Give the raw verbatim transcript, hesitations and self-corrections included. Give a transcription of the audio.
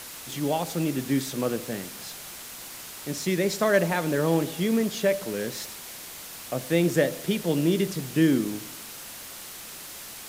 is you also need to do some other things. And see, they started having their own human checklist of things that people needed to do